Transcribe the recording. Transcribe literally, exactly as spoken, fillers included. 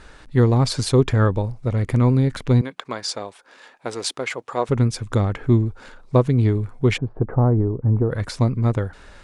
Your loss is so terrible that I can only explain it to myself as a special providence of God who, loving you, wishes to try you and your excellent mother.